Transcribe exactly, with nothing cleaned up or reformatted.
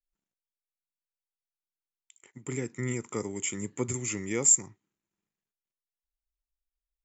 блядь нет короче не подружим ясно